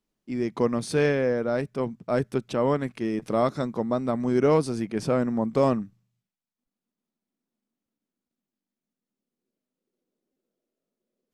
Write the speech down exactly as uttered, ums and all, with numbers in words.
y de conocer a estos, a estos chabones que trabajan con bandas muy grosas y que saben un montón.